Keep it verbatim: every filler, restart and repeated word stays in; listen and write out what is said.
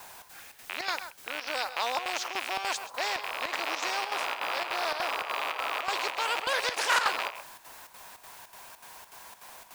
Ja, dus uh, allemaal goed vast, hè? Denk aan mezelf en uh, laat je paraplu niet gaan!